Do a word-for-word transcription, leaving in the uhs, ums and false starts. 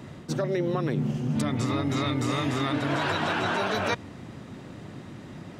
He's got any money?